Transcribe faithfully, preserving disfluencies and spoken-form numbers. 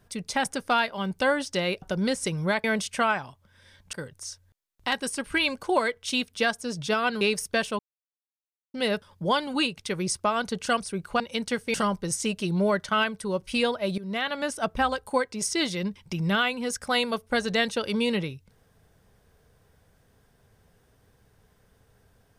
to testify on Thursday at the missing records trial. At the Supreme Court, Chief Justice John gave Special Smith one week to respond to Trump's request to interfere. Trump is seeking more time to appeal a unanimous appellate court decision denying his claim of presidential immunity.